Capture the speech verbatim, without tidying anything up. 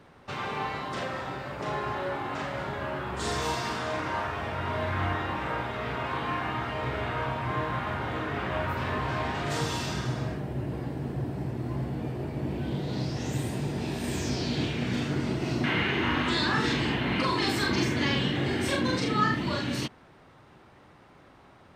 Começou a distrair. Se eu continuar voando...